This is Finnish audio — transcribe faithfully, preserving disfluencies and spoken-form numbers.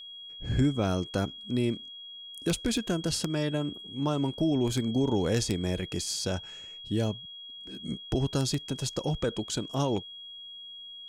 hyvältä, niin jos pysytään tässä meidän maailman kuuluisin guru-esimerkissä ja puhutaan sitten tästä opetuksen alku.